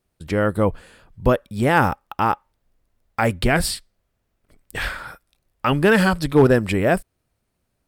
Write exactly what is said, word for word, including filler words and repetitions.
Jericho. But yeah, I, I guess I'm going to have to go with M J F.